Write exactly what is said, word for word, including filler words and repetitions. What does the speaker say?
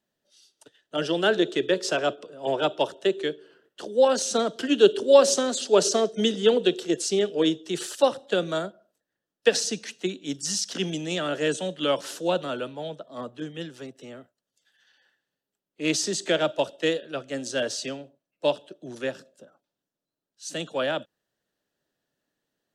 Dans le Journal de Québec, ça, on rapportait que trois cents, plus de trois cent soixante millions de chrétiens ont été fortement persécutés et discriminés en raison de leur foi dans le monde en deux mille vingt et un. Et c'est ce que rapportait l'organisation Portes ouvertes. C'est incroyable.